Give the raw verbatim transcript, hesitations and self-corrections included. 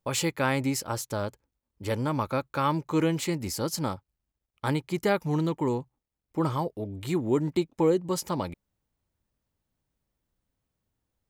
अशे कांय दीस आसतात जेन्ना म्हाका काम करनशें दिसच ना आनी कित्याक म्हूण नकळो, पूण हांव ओग्गी वणटींक पळयत बसतां मागीर.